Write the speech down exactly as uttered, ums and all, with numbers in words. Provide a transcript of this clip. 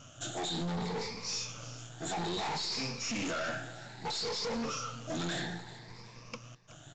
was een moeder van de laatste vier jaar was zelfstandig ondernemer.